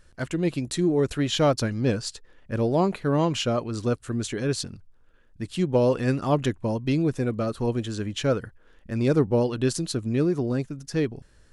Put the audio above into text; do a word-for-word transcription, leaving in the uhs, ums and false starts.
After making two or three shots I missed, and a long carom shot was left for Mister Edison, the cue ball and object ball being within about twelve inches of each other, and the other ball a distance of nearly the length of the table.